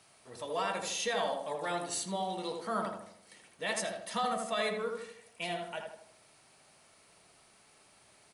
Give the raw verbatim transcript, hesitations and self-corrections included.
with a lot of shell around a small little kernel. That's a ton of fiber and a